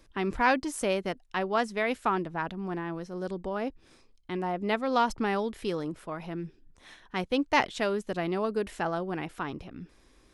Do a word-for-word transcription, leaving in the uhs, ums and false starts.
I'm proud to say that I was very fond of Adam when I was a little boy, and I have never lost my old feeling for him. I think that shows that I know a good fellow when I find him.